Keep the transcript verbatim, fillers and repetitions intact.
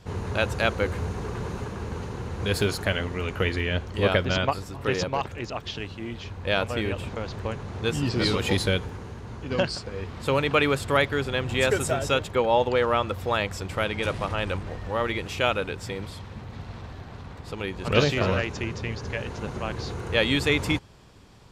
That's epic. This is kind of really crazy, yeah. yeah Look at this that. This is, this map is actually huge. Yeah, it's huge. At the first point. This is, is what she said. You don't say. So anybody with strikers and M G Ss and such, go all the way around the flanks and try to get up behind them. We're already getting shot at, it seems. Somebody just... I'm just using AT teams to get into the flags. Yeah, use AT